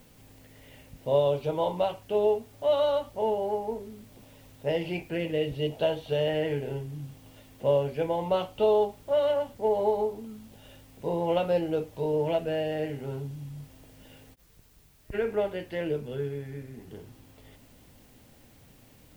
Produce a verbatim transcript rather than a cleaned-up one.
Forge mon marteau, oh oh, fais gicler les étincelles. Forge mon marteau, oh oh, pour la belle, pour la belle. Le blond était le brune.